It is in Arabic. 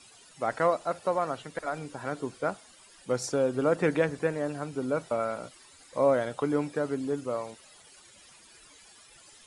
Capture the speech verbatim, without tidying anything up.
بعد كده وقفت طبعا عشان كان عندي امتحانات وبتاع. بس دلوقتي رجعت تاني يعني الحمد لله. ف اه يعني كل يوم كده بالليل بقى